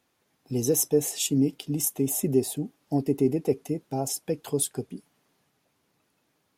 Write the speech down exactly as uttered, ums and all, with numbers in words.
Les espèces chimiques listées ci-dessous ont été détectées par spectroscopie.